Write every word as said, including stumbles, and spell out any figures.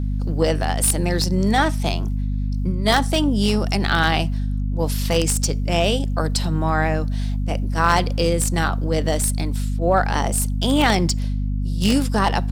with us. And there's nothing, nothing you and I will face today or tomorrow that God is not with us and for us. And you've got a